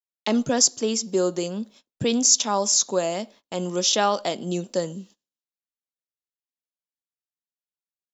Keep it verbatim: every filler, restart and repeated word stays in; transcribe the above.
Empress Place Building, Prince Charles Square and Rochelle at Newton.